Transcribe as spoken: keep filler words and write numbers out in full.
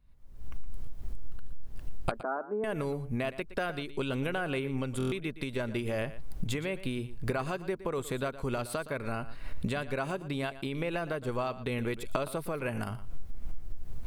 ਅਟਾਰਨੀਆਂ ਨੂੰ ਨੈਤਿਕਤਾ ਦੀ ਉਲੰਘਣਾ ਲਈ ਮਨਜ਼ੂਰੀ ਦਿੱਤੀ ਜਾਂਦੀ ਹੈ, ਜਿਵੇਂ ਕਿ ਗ੍ਰਾਹਕ ਦੇ ਭਰੋਸੇ ਦਾ ਖੁਲਾਸਾ ਕਰਨਾ ਜਾਂ ਗ੍ਰਾਹਕ ਦੀਆਂ ਈਮੇਲਾਂ ਦਾ ਜਵਾਬ ਦੇਣ ਵਿੱਚ ਅਸਫਲ ਰਹਿਣਾ।